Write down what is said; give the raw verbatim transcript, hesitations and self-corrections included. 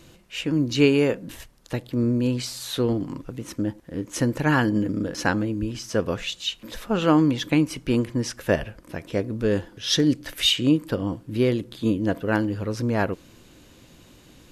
się dzieje w takim miejscu, powiedzmy, centralnym samej miejscowości. Tworzą mieszkańcy piękny skwer, tak jakby szyld wsi to wielki, naturalnych rozmiarów.